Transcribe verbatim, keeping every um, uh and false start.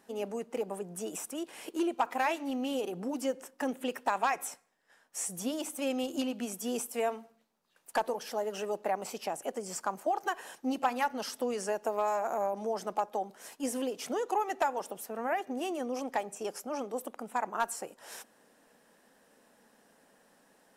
будет требовать действий или, по крайней мере, будет конфликтовать с действиями или бездействием, в которых человек живет прямо сейчас. Это дискомфортно, непонятно, что из этого э, можно потом извлечь. Ну и кроме того, чтобы сформировать мнение, нужен контекст, нужен доступ к информации.